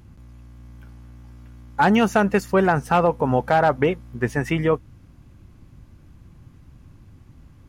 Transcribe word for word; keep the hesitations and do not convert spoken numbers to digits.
Años antes fue lanzado como cara B del sencillo